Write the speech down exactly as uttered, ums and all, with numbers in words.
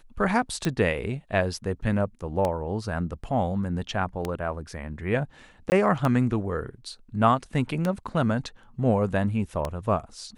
Perhaps today, as they pin up the laurels and the palm in the chapel at Alexandria, they are humming the words, not thinking of Clement more than he thought of us.